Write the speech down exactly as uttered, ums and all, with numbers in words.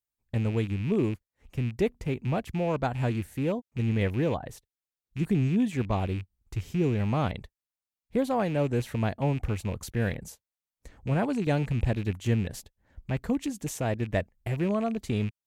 And the way you move can dictate much more about how you feel than you may have realized. You can use your body to heal your mind. Here's how I know this from my own personal experience. When I was a young competitive gymnast, my coaches decided that everyone on the team